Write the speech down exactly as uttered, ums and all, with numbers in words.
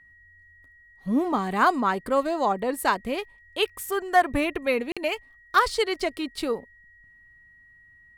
હું મારા microwave order સાથે એક સુંદર ભેટ મેળવીને આશ્ચર્યચકિત છું.